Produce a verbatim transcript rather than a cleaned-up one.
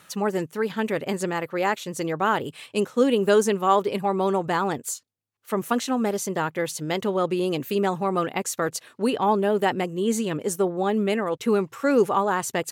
It's more than three hundred enzymatic reactions in your body, including those involved in hormonal balance. From functional medicine doctors to mental well-being and female hormone experts, we all know that magnesium is the one mineral to improve all aspects